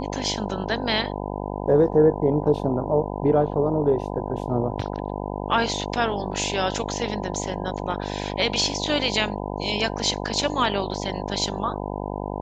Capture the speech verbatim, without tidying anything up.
Yeni taşındın değil mi? Evet evet yeni taşındım. O bir ay falan oluyor işte taşınalı. Ay süper olmuş ya. Çok sevindim senin adına. E, bir şey söyleyeceğim. E, yaklaşık kaça mal oldu senin taşınman?